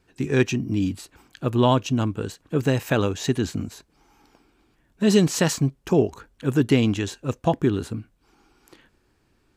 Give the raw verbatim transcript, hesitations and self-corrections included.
the urgent needs of large numbers of their fellow citizens. There's incessant talk of the dangers of populism.